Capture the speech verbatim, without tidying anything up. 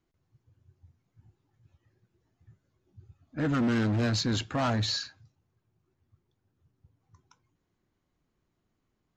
Every man has his price.